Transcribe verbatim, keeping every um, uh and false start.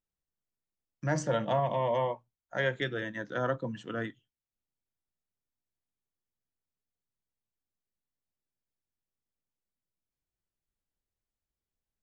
مثلا اه اه اه حاجة كده يعني، هتلاقيها رقم مش قليل.